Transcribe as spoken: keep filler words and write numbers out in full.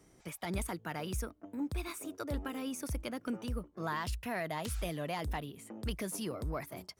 Pestañas al paraíso, un pedacito del paraíso se queda contigo. Lash Paradise de L'Oréal Paris. Because you're worth it.